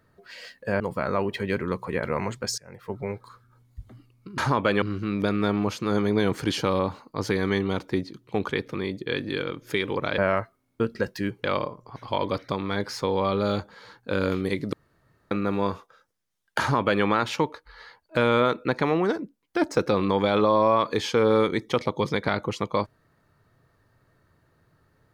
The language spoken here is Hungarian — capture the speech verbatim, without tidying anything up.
novella, úgyhogy örülök, hogy erről most beszélni fogunk. Ha benyom bennem, most még nagyon friss a, az élmény, mert így konkrétan így egy fél órája ötletű ja, hallgattam meg, szóval uh, még bennem a, a benyomások. Uh, nekem amúgy tetszett a novella, és uh, itt csatlakoznék Ákosnak a